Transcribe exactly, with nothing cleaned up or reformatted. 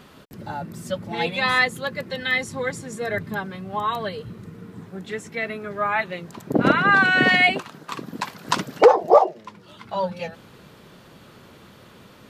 um, silk linings. Hey guys, look at the nice horses that are coming. Wally, we're just getting arriving. Hi! Oh, yeah.